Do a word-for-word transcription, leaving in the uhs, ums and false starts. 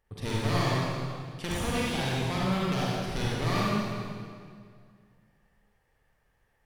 تهران که خود کریم‌خان را در تهران